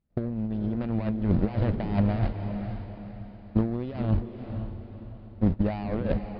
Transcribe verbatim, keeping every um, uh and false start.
พรุ่งนี้มันวันหยุดราชการนะรู้หรือยังหยุดยาวเลย